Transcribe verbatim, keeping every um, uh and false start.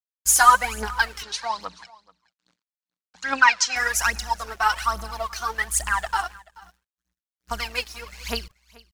sobbing uncontrollably. Through my tears, I told them about how the little comments add up, how they make you hate, hate,